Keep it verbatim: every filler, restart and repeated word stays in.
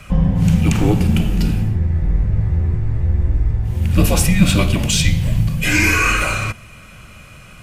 Lo puedo de tutte. Da fastidio se la chiamo Sigmund.